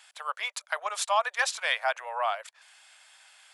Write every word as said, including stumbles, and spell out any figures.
To repeat, I would have started yesterday had you arrived.